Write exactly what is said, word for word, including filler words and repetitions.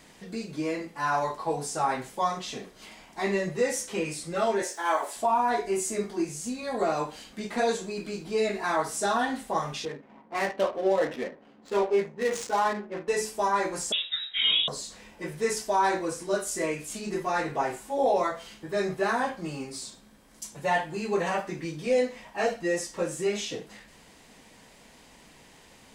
Begin our cosine function. And in this case, notice our phi is simply zero because we begin our sine function at the origin. So if this sine, if this phi was if this phi was, let's say, t divided by four, then that means that we would have to begin at this position.